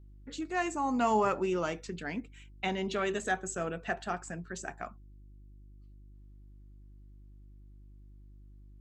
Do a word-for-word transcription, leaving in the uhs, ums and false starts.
You guys all know what we like to drink, and enjoy this episode of Pep Talks and Prosecco.